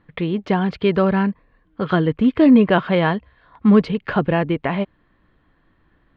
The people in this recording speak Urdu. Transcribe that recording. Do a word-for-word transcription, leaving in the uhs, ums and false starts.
لاٹری جانچ کے دوران غلطی کرنے کا خیال مجھے گھبرا دیتا ہے۔